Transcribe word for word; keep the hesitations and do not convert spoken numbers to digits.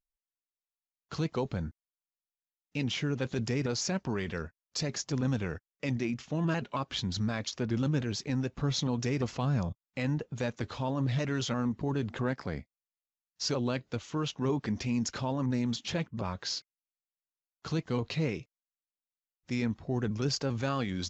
Click Open. Ensure that the data separator, text delimiter, and date format options match the delimiters in the personal data file, and that the column headers are imported correctly. Select the first row contains column names checkbox. Click OK. The imported list of values